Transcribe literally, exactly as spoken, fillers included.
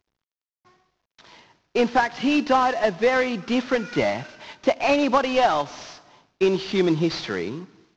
In fact, he died a very different death to anybody else in human history.